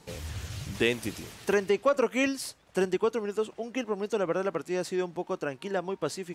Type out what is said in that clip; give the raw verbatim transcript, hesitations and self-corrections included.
de Entity. treinta y cuatro kills, treinta y cuatro minutos, un kill por minuto. La verdad la partida ha sido un poco tranquila, muy pacífica.